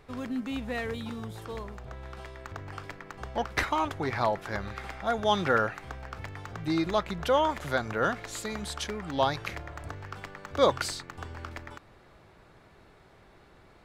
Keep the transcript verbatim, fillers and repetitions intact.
It wouldn't be very useful. Or can't we help him? I wonder. The Lucky Dog vendor seems to like books.